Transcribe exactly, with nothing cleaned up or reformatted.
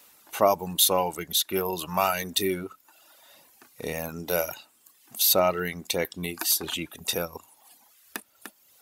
problem-solving skills of mine too, and uh, soldering techniques, as you can tell.